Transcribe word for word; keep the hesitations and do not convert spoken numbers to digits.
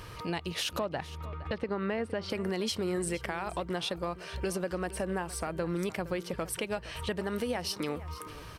na ich szkodę. Dlatego my zasięgnęliśmy języka od naszego luzowego mecenasa Dominika Wojciechowskiego, żeby nam wyjaśnił,